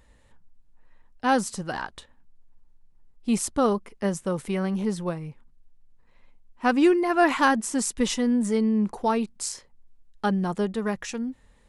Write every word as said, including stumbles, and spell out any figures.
As to that," he spoke as though feeling his way, "have you never had suspicions in quite another direction?"